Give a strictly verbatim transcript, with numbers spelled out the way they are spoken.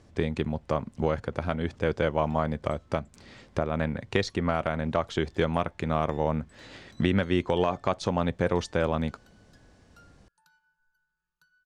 mainittiinkin, mutta voi ehkä tähän yhteyteen vaan mainita, että tällainen keskimääräinen D A X-yhtiön markkina-arvo on viime viikolla katsomani perusteella niin